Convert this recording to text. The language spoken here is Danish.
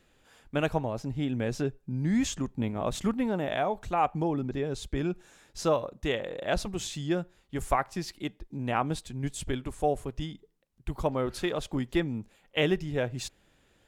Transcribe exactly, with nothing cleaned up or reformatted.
Men der kommer også en hel masse nye slutninger, og slutningerne er jo klart målet med det her spil. Så det er, som du siger, jo faktisk et nærmest nyt spil, du får, fordi du kommer jo til at skulle igennem alle de her historier.